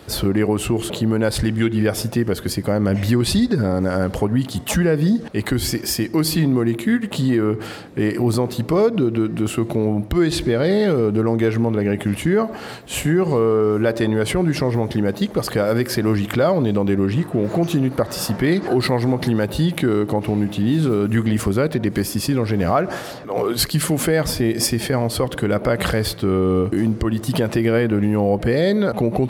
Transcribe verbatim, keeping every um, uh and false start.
Les ressources qui menacent les biodiversités parce que c'est quand même un biocide, un, un produit qui tue la vie, et que c'est, c'est aussi une molécule qui euh, est aux antipodes de, de ce qu'on peut espérer euh, de l'engagement de l'agriculture sur euh, l'atténuation du changement climatique, parce qu'avec ces logiques-là, on est dans des logiques où on continue de participer au changement climatique euh, quand on utilise euh, du glyphosate et des pesticides en général. Donc, ce qu'il faut faire, c'est, c'est faire en sorte que la P A C reste euh, une politique intégrée de l'Union européenne, qu'on continue